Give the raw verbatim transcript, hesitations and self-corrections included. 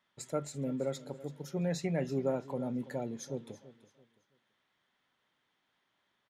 Estats membres que proporcionessin ajuda econòmica a Lesotho.